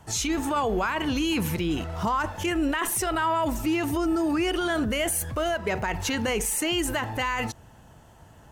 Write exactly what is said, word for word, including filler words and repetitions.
Ativo ao ar livre. Rock nacional ao vivo no Irlandês Pub a partir das seis da tarde.